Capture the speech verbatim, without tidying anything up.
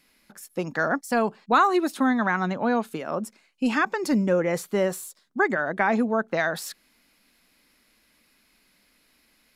thinker. So while he was touring around on the oil fields, he happened to notice this rigger, a guy who worked there,